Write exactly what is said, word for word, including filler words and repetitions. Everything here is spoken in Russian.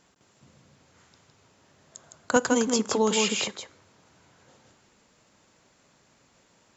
как найти площадь